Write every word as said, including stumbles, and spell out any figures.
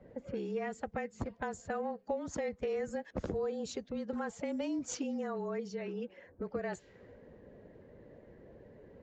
E essa participação, com certeza, foi instituída uma sementinha hoje aí no coração